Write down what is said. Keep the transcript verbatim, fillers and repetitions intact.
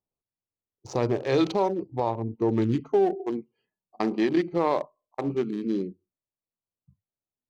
Seine Eltern waren Domenico und Angelica Andrelini.